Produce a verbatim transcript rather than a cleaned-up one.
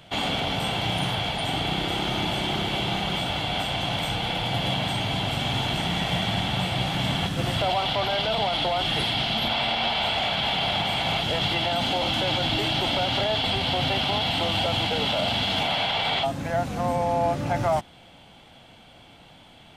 Indonesia one four niner, one two one six. Estina four seven six to Pampret, Info Takeoff, Delta to Delta. Clear to take off.